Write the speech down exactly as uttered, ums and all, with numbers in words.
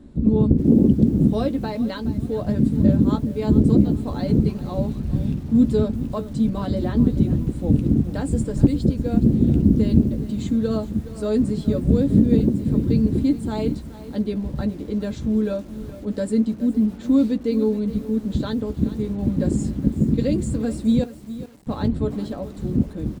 nur Freude beim Lernen vor, äh, haben werden, sondern vor allen Dingen auch gute, optimale Lernbedingungen vorfinden. Das ist das Wichtige, denn die Schüler sollen sich hier wohlfühlen. Sie verbringen viel Zeit an dem, an, in der Schule und da sind die guten Schulbedingungen, die guten Standortbedingungen das Geringste, was wir Verantwortliche auch tun können.